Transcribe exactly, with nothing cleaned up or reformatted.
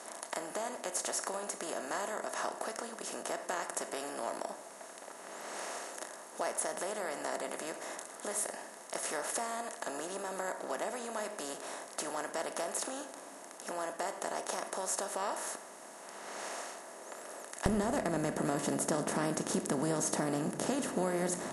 And then it's just going to be a matter of how quickly we can get back to being normal. White said later in that interview, "Listen, if you're a fan, a media member, whatever you might be, do you want to bet against me? You want to bet that I can't pull stuff off?" Another M M A promotion still trying to keep the wheels turning, Cage Warriors